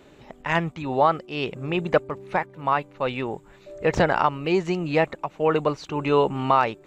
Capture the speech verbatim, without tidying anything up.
N T one A may be the perfect mic for you. It's an amazing yet affordable studio mic